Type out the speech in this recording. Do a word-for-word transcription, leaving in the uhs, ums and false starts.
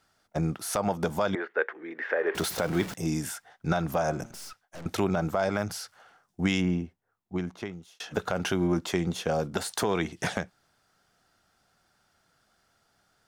And some of the values that we decided to stand with is nonviolence. And through nonviolence, we will change the country, we will change uh, the story